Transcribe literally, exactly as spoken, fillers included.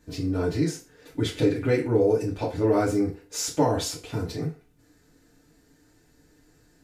nineteen nineties, which played a great role in popularising sparse planting.